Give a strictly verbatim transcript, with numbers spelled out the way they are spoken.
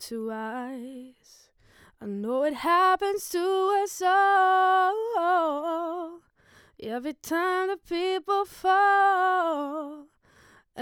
to eyes. I know it happens to us all. Every time the people fall,